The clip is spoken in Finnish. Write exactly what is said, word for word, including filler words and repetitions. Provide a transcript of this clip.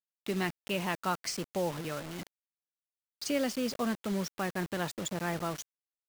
Kehä kaksi pohjoinen. Siellä siis onnettomuuspaikan pelastus- ja raivaus